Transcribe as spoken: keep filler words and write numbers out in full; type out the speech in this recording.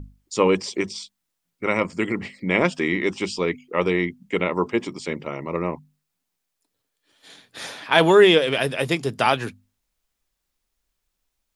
So it's it's gonna have they're gonna be nasty. It's just like, are they gonna ever pitch at the same time? I don't know. I worry. I, I think the Dodgers